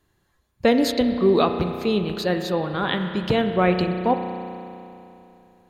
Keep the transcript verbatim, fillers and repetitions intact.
Peniston grew up in Phoenix, Arizona and began writing pop.